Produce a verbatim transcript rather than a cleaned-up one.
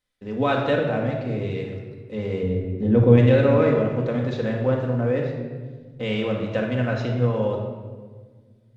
de Walter también, que eh, el loco vendía droga y bueno, justamente se la encuentran una vez eh, y bueno, y terminan haciendo